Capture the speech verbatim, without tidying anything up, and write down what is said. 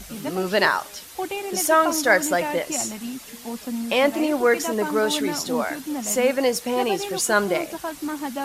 moving out. The song starts like this. Anthony works in the grocery store, saving his panties for someday.